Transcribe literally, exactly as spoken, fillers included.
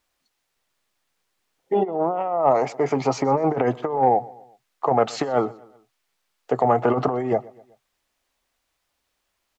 Sí, una especialización en derecho comercial, te comenté el otro día.